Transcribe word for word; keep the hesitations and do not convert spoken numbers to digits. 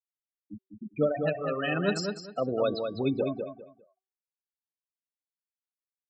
You've got to have it around us, otherwise we die.